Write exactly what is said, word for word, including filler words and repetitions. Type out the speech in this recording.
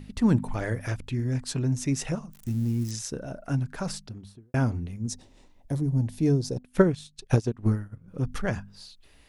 to inquire after your Excellency's health in these uh, unaccustomed surroundings. Everyone feels at first, as it were, oppressed.